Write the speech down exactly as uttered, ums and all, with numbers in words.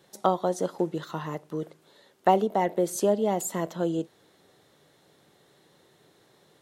آغاز خوبی خواهد بود، ولی بر بسیاری از سطح‌های